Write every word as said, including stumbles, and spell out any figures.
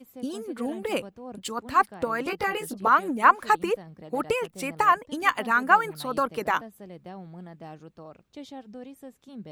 ᱤᱧ ᱨᱩᱢ ᱨᱮ ᱡᱚᱛᱷᱟᱛ ᱴᱚᱭᱞᱮᱴᱟᱨᱤᱡ ᱵᱟᱝ ᱧᱟᱢ ᱠᱷᱟᱹᱛᱤᱨ ᱦᱳᱴᱮᱞ ᱪᱮᱛᱟᱱ ᱤᱧᱟᱹᱜ ᱨᱟᱸᱜᱟᱣ ᱤᱧ ᱥᱚᱫᱚᱨ ᱠᱮᱫᱟ ᱾